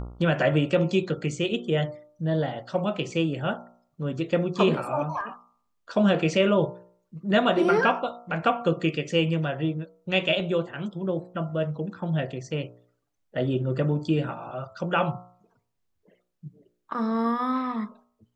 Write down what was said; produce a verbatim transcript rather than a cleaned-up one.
Nhưng mà tại vì Campuchia cực kỳ xe ít vậy anh, nên là không có kẹt xe gì hết. Người dân Campuchia Không kẹt xe họ hả? không hề kẹt xe luôn. Nếu mà đi Thế á? Bangkok á, Bangkok cực kỳ kẹt xe, nhưng mà riêng ngay cả em vô thẳng thủ đô Phnom Penh cũng không hề kẹt xe. Tại vì người Campuchia họ không đông. À,